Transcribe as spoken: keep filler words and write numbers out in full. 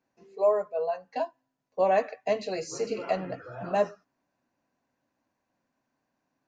Floridablanca, Porac, Angeles City, and Mab